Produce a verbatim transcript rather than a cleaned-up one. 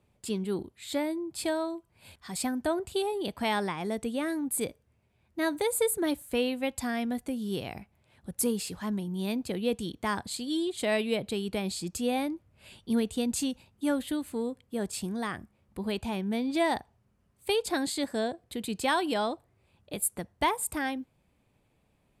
进入深秋，好像冬天也快要来了的样子。Now this is my favorite time of the year. 我最喜欢每年九月底到十一、十二月这一段时间，因为天气又舒服又晴朗，不会太闷热，非常适合出去郊游。It's the best time.